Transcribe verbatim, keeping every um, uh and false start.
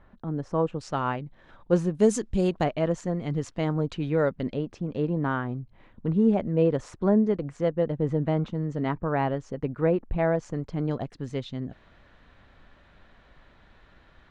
on the social side, was the visit paid by Edison and his family to Europe in eighteen eighty-nine, when he had made a splendid exhibit of his inventions and apparatus at the great Paris Centennial Exposition.